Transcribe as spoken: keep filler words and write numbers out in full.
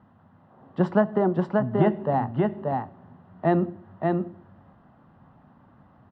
Just let them, just let them get that, get that. And, and